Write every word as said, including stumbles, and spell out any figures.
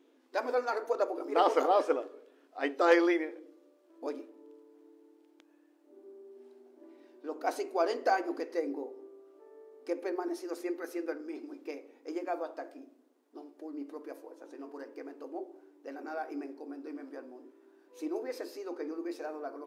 Dame dar una respuesta porque mira. Dásela, dásela. Ahí está en línea. Oye, los casi cuarenta años que tengo, que he permanecido siempre siendo el mismo y que he llegado hasta aquí, no por mi propia fuerza, sino por el que me tomó de la nada y me encomendó y me envió al mundo. Si no hubiese sido que yo le hubiese dado la gloria